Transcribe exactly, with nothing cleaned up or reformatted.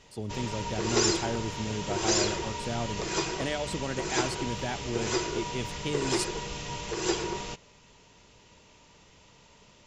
and things like that. I'm not entirely familiar about how that works out. And, and I also wanted to ask him if that would, if his